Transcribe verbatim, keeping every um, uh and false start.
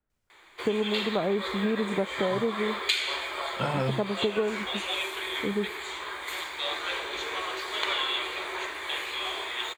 pelo mundo mais vírus e bactérias e ah, acaba pegando. Uhum.